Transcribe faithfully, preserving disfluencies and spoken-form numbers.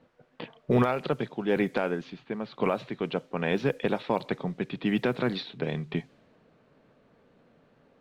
Un'altra peculiarità del sistema scolastico giapponese è la forte competitività tra gli studenti.